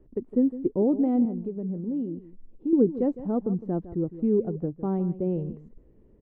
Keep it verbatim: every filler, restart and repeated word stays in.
but since the old man had given him leave, he would just help himself to a few of the fine things.